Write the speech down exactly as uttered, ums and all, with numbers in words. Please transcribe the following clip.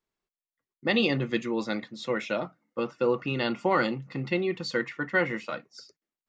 Many individuals and consortia, both Philippine and foreign, continue to search for treasure sites.